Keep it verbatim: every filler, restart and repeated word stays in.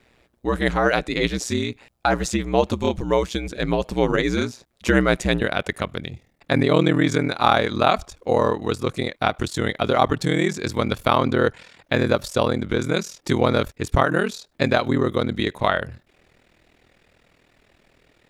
Working hard at the agency, I've received multiple promotions and multiple raises during my tenure at the company. And the only reason I left or was looking at pursuing other opportunities is when the founder ended up selling the business to one of his partners and that we were going to be acquired.